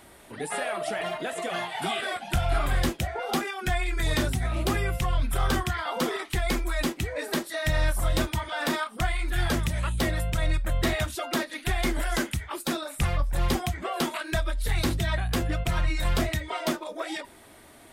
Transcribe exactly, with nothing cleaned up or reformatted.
The soundtrack, let's go. Yeah. Who your name is? Where you from? Turn around. Who you came with? Is that your ass or your mama have reindeer? I can't explain it, but damn, so glad you came here. I'm still a sucker for home, no, I never changed that. Your body is painted, mama, but where you?